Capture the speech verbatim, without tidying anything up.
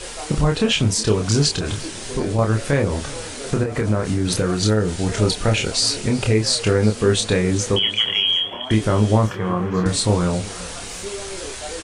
The partition still existed, but water failed, for they could not use their reserve, which was precious, in case during the first days the be found wanting on river soil.